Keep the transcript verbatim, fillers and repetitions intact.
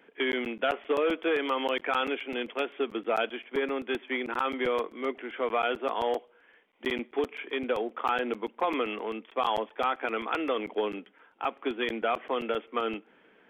Das sollte im amerikanischen Interesse beseitigt werden und deswegen haben wir möglicherweise auch den Putsch in der Ukraine bekommen und zwar aus gar keinem anderen Grund, abgesehen davon, dass man